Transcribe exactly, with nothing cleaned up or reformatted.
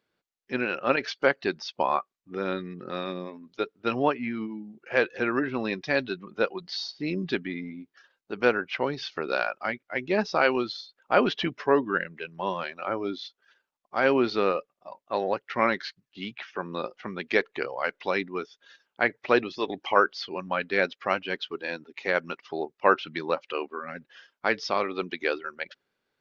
in an unexpected spot than um, that, than what you had, had originally intended, that would seem to be the better choice for that. I, I guess I was I was too programmed in mine. I was I was a, a electronics geek from the from the get-go. I played with I played with little parts. When my dad's projects would end, the cabinet full of parts would be left over, and I'd I'd solder them together and make